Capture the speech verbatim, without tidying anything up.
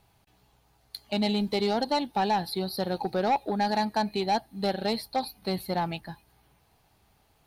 En el interior del palacio se recuperó una gran cantidad de restos de cerámica.